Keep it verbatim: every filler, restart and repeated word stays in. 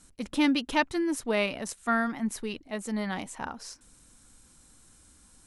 It can be kept in this way as firm and sweet as in an ice house.